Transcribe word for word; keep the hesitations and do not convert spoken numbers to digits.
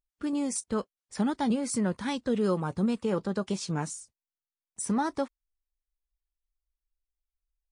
ップニュースとその他ニュースのタイトルをまとめてお届けします。スマート